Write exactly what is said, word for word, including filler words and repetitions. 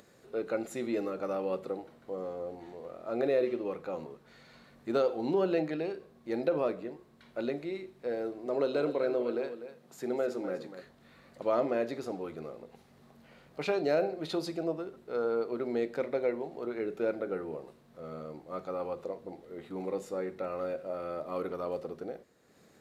Conceive ചെയ്യുന്ന കഥാപാത്രം അങ്ങനെയായിരിക്കും ഇത് വർക്കാവുന്നത്. ഇത് ഒന്നുമല്ലെങ്കിൽ എൻ്റെ ഭാഗ്യം, അല്ലെങ്കിൽ നമ്മളെല്ലാവരും പറയുന്ന പോലെ സിനിമ ഇസ് എ മാജിക്. അപ്പോൾ ആ മാജിക് സംഭവിക്കുന്നതാണ്. പക്ഷേ ഞാൻ വിശ്വസിക്കുന്നത് ഒരു മേക്കറുടെ കഴിവും ഒരു എഴുത്തുകാരൻ്റെ കഴിവുമാണ്. ആ കഥാപാത്രം ഇപ്പം ഹ്യൂമറസ് ആയിട്ടാണ് ആ ഒരു കഥാപാത്രത്തിന്